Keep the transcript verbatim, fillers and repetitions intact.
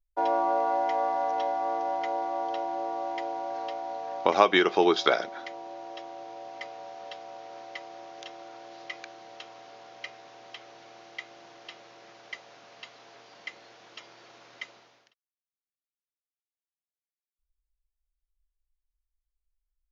Well, how beautiful was that?